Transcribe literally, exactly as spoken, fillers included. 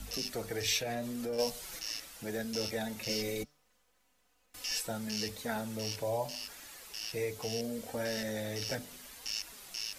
tutto crescendo, vedendo che anche stanno invecchiando un po', e comunque il tempo